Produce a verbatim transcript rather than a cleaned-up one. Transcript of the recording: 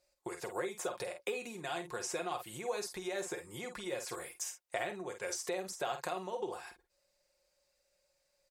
with rates up to eighty-nine percent off U S P S and U P S rates, and with the Stamps dot com mobile app.